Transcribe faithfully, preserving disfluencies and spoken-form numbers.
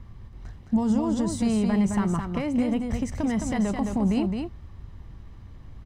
Bonjour, je suis Vanessa Marquez, directrice commerciale de Confondi.